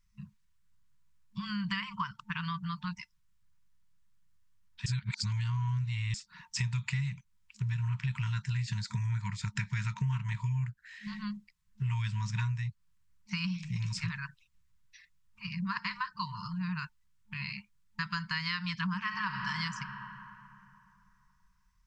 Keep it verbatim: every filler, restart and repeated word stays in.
Mm, de vez en cuando, pero no, no todo el tiempo. Sí, pues no me llaman diez. Siento que ver una película en la televisión es como mejor, o sea, te puedes acomodar mejor, Ujú. lo ves más grande Sí, y no es sé. verdad. Es más, es más cómodo, es verdad. Eh, la pantalla, mientras más grande la pantalla, sí.